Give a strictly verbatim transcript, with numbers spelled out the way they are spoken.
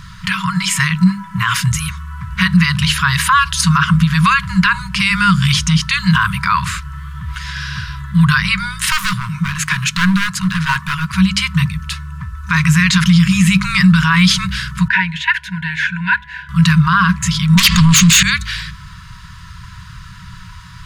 Und nicht selten nerven sie. Hätten wir endlich freie Fahrt zu machen, wie wir wollten, dann käme richtig Dynamik auf. Oder eben Verwirrung, weil es keine Standards und erwartbare Qualität mehr gibt. Weil gesellschaftliche Risiken in Bereichen, wo kein Geschäftsmodell schlummert und der Markt sich eben nicht berufen fühlt,